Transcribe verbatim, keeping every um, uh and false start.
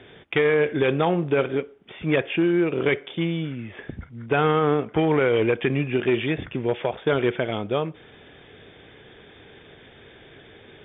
que le nombre de re- signatures requises dans, pour le, la tenue du registre qui va forcer un référendum,